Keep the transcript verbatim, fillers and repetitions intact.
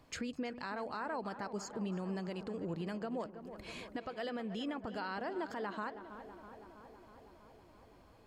treatment araw-araw matapos uminom ng ganitong uri ng gamot. Napag-alaman din ng pag-aaral na kalahat